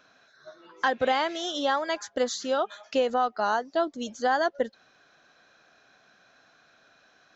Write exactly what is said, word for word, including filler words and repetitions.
Al proemi hi ha una expressió que evoca altra utilitzada per tots.